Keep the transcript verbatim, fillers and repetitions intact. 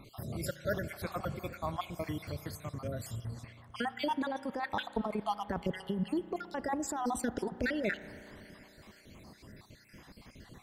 Bisa saja sesuatu tidak aman dari covid sembilan belas. Langkah dilakukan oleh pemerintah Kota Padang ini merupakan salah satu upaya